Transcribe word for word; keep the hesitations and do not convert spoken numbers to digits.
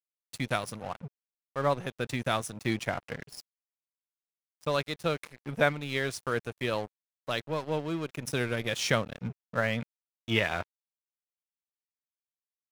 two thousand one. We're about to hit the two thousand two chapters. So, like, it took that many years for it to feel like what what we would consider, I guess, shonen, right? Yeah.